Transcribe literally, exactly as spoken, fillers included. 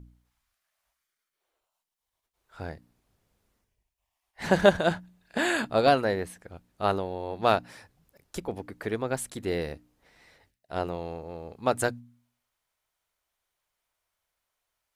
はい。わかんないですか。あのーまあ、結構僕車が好きで、あのーまあ、ざ